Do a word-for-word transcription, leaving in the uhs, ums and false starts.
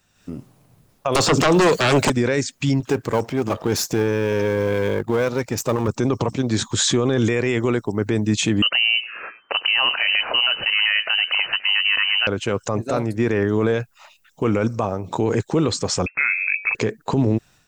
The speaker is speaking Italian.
Stanno saltando anche, direi, spinte proprio da queste guerre che stanno mettendo proprio in discussione le regole, come ben dicevi. C'è ottanta esatto. anni di regole, quello è il banco e quello sta salendo, che comunque